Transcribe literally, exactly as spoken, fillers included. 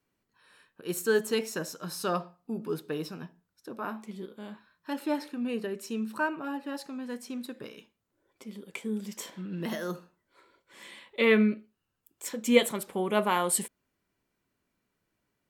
et sted i Texas, og så ubådsbaserne. Så det var bare det lyder... halvfjerds kilometer i timen frem, og halvfjerds kilometer i timen tilbage. Det lyder kedeligt. Mad. Øhm, de her transporter var jo selvfølgelig